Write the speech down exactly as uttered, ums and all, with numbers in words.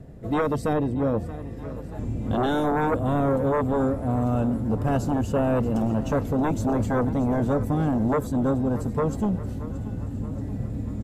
The other side as well. And now we are over on the passenger side, and I'm going to check for leaks and make sure everything airs up fine and lifts and does what it's supposed to.